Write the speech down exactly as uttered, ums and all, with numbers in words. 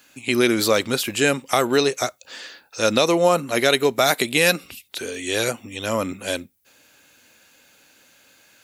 He literally was like, Mister Jim, I really, I, another one, I got to go back again. Uh, yeah, you know, and, and